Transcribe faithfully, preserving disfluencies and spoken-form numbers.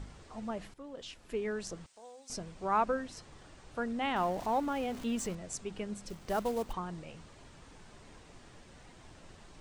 all my foolish fears of bulls and robbers, for now all my uneasiness begins to double upon me.